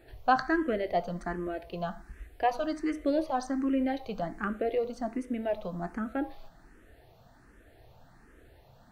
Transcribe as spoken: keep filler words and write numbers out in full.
ვახტანგ გვენეტაძემ წარმოადგინა. გასული წლის ბოლოს არსებული ნაშთიდან ამ პერიოდისათვის მიმართულმა თანხამ